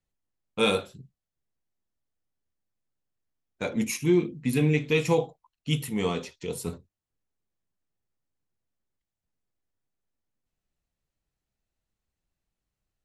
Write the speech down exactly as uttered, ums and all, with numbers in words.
Evet. Ya üçlü bizim ligde çok gitmiyor açıkçası.